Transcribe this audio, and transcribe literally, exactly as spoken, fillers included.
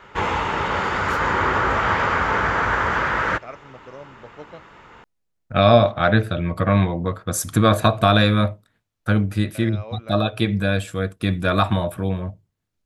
عارف المكرونه المبكبكه؟ اه عارفها المكرونه المبكبكه، بس بتبقى تحط على ايه بقى؟ طيب في في أه، اقول بتحط لك عليها انا. كبده، شويه كبده، لحمه مفرومه.